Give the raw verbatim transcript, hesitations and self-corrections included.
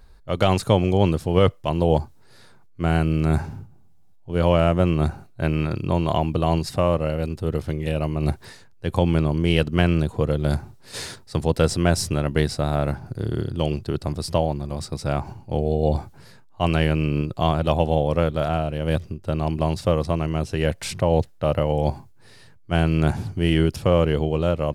ja, ganska omgående får vi upp han då. Men och vi har även en, någon ambulansförare, jag vet inte hur det fungerar, men det kommer någon medmänniskor eller som fått sms när det blir så här långt utanför stan eller vad ska jag säga. Och han är ju en, eller har varit eller är, jag vet inte, en ambulansförare, så han är med sig hjärtstartare och men vi utför ju H L R